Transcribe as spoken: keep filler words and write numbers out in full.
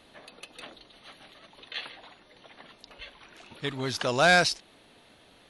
It was the last